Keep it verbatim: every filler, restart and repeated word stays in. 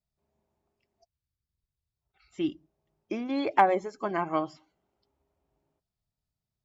Sí. Y a veces con arroz.